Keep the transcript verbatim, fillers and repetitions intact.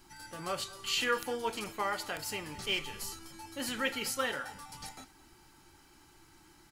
The most cheerful looking forest I've seen in ages. This is Ricky Slater.